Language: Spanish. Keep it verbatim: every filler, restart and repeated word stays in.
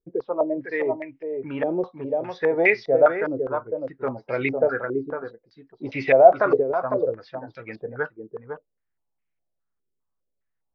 solamente, solamente miramos, miramos se ve, se adapta a nuestra lista de lista de requisitos. Y si se adapta, si lo se adapta, lo pasamos al siguiente nivel.